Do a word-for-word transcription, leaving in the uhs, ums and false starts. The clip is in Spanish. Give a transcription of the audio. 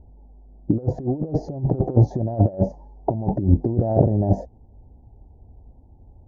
Las figuras son proporcionadas como pintura renacentista.